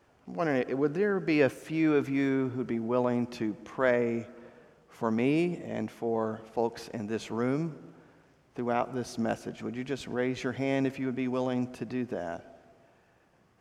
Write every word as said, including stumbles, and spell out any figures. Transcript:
I'm wondering, would there be a few of you who'd be willing to pray for me and for folks in this room throughout this message? Would you just raise your hand if you would be willing to do that?